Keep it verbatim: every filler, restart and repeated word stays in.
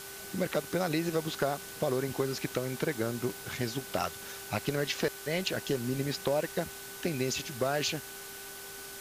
o mercado penaliza e vai buscar valor em coisas que estão entregando resultado. Aqui não é diferente, aqui é mínima histórica, tendência de baixa,